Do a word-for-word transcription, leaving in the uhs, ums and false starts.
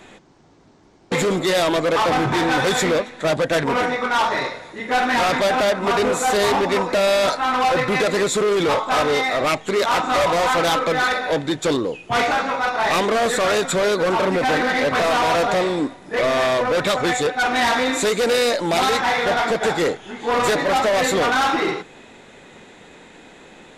জুনকে আমাদের একটা মিটিং হয়েছিল ট্রাইপার্টাইট মিটিং ট্রাইপার্টাইট মিটিং সেই মিটিংটা দুইটা থেকে শুরু হইলো আর রাত্রি আটটা বা সাড়ে আটটা অবধি চললো। আমরা সাড়ে ছয় ঘন্টার মতন একটা ম্যারাথন বৈঠক হয়েছে। সেইখানে মালিক পক্ষ থেকে যে প্রস্তাব আসলো